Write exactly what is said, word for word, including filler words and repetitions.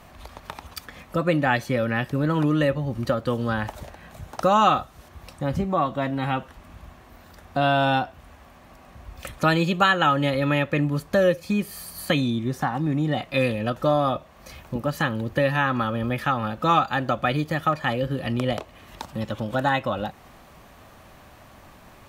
ก็เป็นดาเชลนะคือไม่ต้องลุ้นเลยเพราะผมเจาะจงมาก็อย่างที่บอกกันนะครับเอ่อตอนนี้ที่บ้านเราเนี่ยยังมาเป็นบูสเตอร์ที่สี่หรือสามอยู่นี่แหละเออแล้วก็ผมก็สั่งบูสเตอร์ห้ามายังไม่เข้าฮะก็อันต่อไปที่จะเข้าไทยก็คืออันนี้แหละแต่ผมก็ได้ก่อนละ